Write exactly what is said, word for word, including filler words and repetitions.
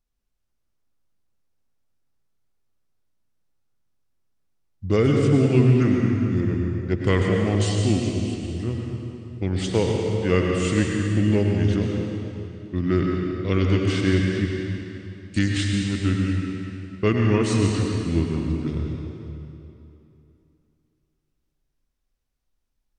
Belki olabilir, bilmiyorum. Ya performanslı da olsun istiyorum. Sonuçta yani sürekli kullanmayacağım. Böyle arada bir şey yapayım. Gençliğime döneyim. Ben üniversitede çok kullanıyordum yani.